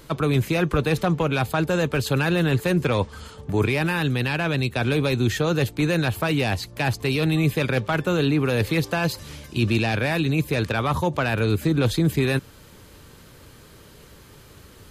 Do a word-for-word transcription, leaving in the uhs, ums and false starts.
provincial protestan por la falta de personal en el centro. Burriana, Almenara, Benicarló y Baidusó despiden las fallas. Castellón inicia el reparto del libro de fiestas y Villarreal inicia el trabajo para reducir los incidentes